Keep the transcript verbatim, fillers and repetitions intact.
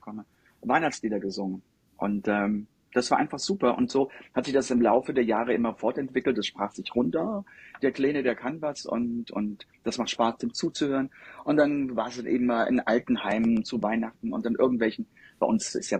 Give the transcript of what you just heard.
komme, Weihnachtslieder gesungen. Und ähm, das war einfach super. Und so hat sich das im Laufe der Jahre immer fortentwickelt. Es sprach sich runter. Der Kleine, der kann was. Und, und das macht Spaß, dem zuzuhören. Und dann war es eben mal in Altenheimen zu Weihnachten und dann irgendwelchen, bei uns ist ja